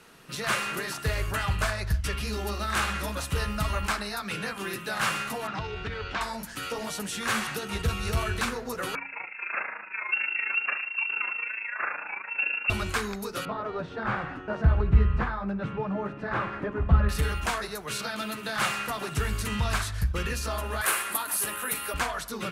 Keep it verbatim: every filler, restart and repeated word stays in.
Jet, wrist day, brown bag, tequila with lime. Gonna spend all our money, I mean every dime. Cornhole, beer pong, throwing some shoes. W W R deal with a coming through with a bottle of shine. That's how we get down in this one horse town. Everybody's here to party, yeah, we're slamming them down. Probably drink too much, but it's alright. Moccasin Creek, a bar stool.